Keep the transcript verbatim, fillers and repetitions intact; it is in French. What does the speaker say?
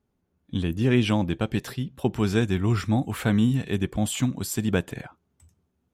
Les dirigeants des papeteries proposaient des logements aux familles et des pensions aux célibataires.